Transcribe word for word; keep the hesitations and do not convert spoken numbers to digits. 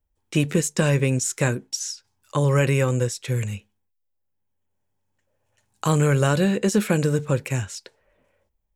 Deepest Diving Scouts already on this journey. Alnur Lada is a friend of the podcast.